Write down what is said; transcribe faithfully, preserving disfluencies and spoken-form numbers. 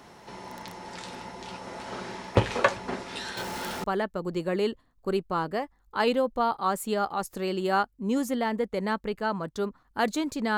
பல பகுதிகளில், குறிப்பாக ஐரோப்பா, ஆசியா, ஆஸ்திரேலியா, நியூசிலாந்து, தென்னாப்பிரிக்கா மற்றும் அர்ஜென்டினா